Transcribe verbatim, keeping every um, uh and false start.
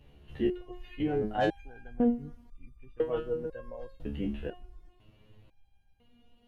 besteht aus vielen einzelnen Elementen, die üblicherweise mit der Maus bedient werden.